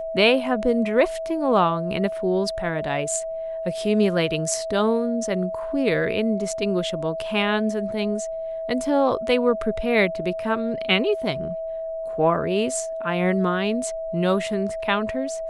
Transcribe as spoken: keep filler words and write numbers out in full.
They have been drifting along in a fool's paradise, accumulating stones and queer, indistinguishable cans and things, until they were prepared to become anything. Quarries, iron mines, notions counters,